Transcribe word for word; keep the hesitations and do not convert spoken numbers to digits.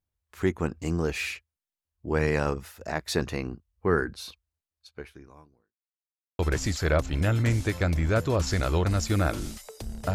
frequent English way of accenting words, especially long words. Sobre si será finalmente candidato a senador nacional.